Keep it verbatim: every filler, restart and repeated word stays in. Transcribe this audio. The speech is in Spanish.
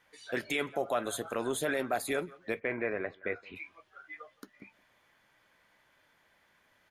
El tiempo cuando se produce la invasión depende de la especie.